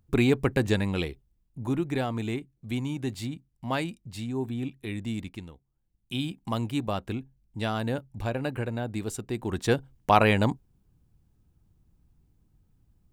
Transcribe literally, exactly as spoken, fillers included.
പ്രിയപ്പെട്ട ജനങ്ങളേ, ഗുരുഗ്രാമിലെ വിനീതജി മൈ ജിഒവിയിൽ എഴുതിയിരിക്കുന്നു, ഈ മൻ കി ബാത്തിൽ ഞാന് ഭരണഘടനാ ദിവസത്തെക്കുറിച്ച് പറയണം.